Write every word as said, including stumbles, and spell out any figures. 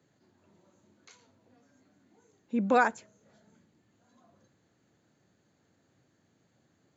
ебать